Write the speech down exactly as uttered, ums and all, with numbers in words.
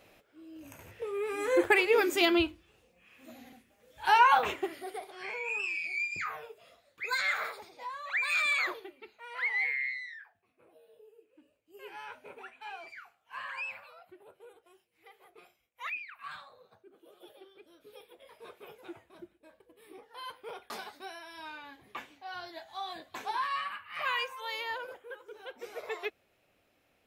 What are you doing, Sammy? Oh!